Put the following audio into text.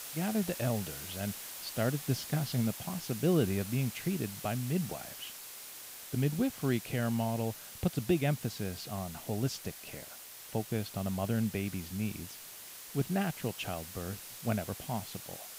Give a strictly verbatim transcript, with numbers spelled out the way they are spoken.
gathered the elders and started discussing the possibility of being treated by midwives. The midwifery care model puts a big emphasis on holistic care, focused on a mother and baby's needs, with natural childbirth whenever possible.